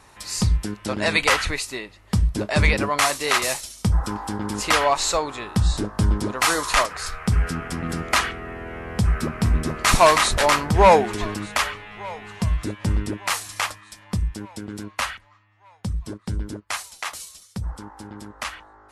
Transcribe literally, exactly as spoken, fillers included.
Don't ever get it twisted. Don't ever get the wrong idea, yeah? T O R soldiers. We're the real tugs. Tugs on road.